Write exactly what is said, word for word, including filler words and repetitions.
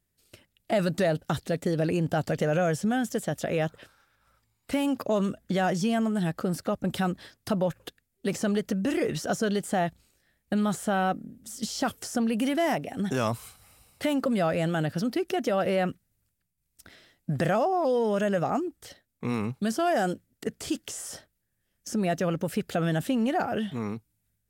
eventuellt attraktiva eller inte attraktiva rörelsemönster et cetera är att tänk om jag genom den här kunskapen kan ta bort liksom lite brus, alltså lite så här, en massa tjafs som ligger i vägen. Ja. Tänk om jag är en människa som tycker att jag är bra och relevant. Mm. Men så har jag en ett tics som är att jag håller på att fippla med mina fingrar. Mm.